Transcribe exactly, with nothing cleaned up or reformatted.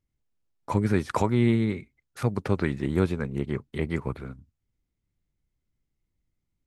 거기서 이제 거기서부터도 이제 이어지는 얘기 얘기거든.